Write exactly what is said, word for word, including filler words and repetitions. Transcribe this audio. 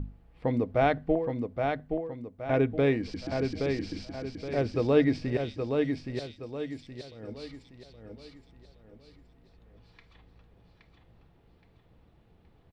From the backboard, from the backboard, from the back added bass, added bass, as the legacy, as the legacy, as the legacy, as the legacy, as the legacy.